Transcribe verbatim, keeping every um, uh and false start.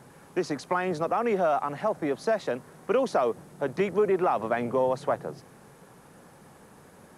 This explains not only her unhealthy obsession, but also her deep-rooted love of Angora sweaters.